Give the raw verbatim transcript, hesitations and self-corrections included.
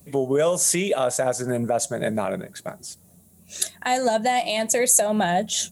People will see us as an investment and not an expense. I love that answer so much.